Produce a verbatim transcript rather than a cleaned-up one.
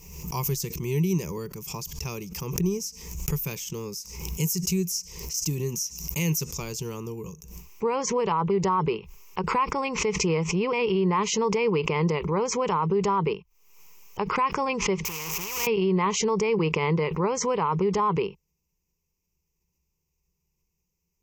offers a community network of hospitality companies, professionals, institutes, students, and suppliers around the world. Rosewood Abu Dhabi. A crackling fiftieth U A E National Day weekend at Rosewood Abu Dhabi. A crackling fiftieth U A E National Day weekend at Rosewood Abu Dhabi.